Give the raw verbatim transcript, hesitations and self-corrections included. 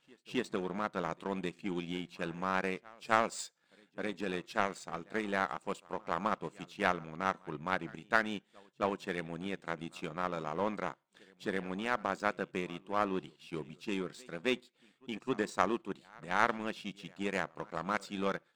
și este urmată la tron de fiul ei cel mare, Charles. Regele Charles al treilea a fost proclamat oficial monarhul Marii Britanii la o ceremonie tradițională la Londra. Ceremonia bazată pe ritualuri și obiceiuri străvechi include saluturi de armă și citirea proclamațiilor